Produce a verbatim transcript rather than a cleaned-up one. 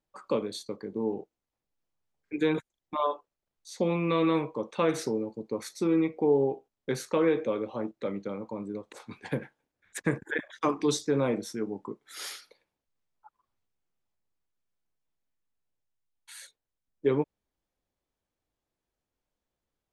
区科でしたけど、全然そんな、そんななんか大層なことは普通にこうエスカレーターで入ったみたいな感じだったので全然ちゃんとしてないですよ僕。いや僕